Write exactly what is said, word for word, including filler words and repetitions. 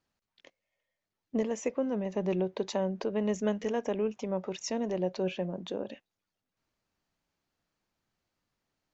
Nella seconda metà dell'Ottocento venne smantellata l'ultima porzione della torre maggiore.